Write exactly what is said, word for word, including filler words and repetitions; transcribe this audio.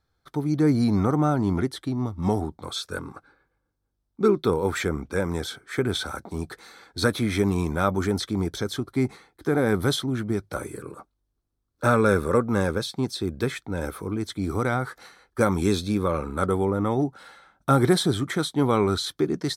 odpovídají normálním lidským mohutnostem. Byl to ovšem téměř šedesátník, zatížený náboženskými předsudky, které ve službě tajil. Ale v rodné vesnici Deštné v Orlických horách, kam jezdíval na dovolenou a kde se zúčastňoval spiritistických